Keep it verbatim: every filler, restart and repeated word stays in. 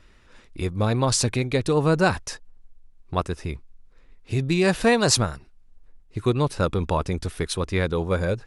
"If my master can get over that," muttered he, "he'd be a famous man." He could not help imparting to Fix what he had overheard.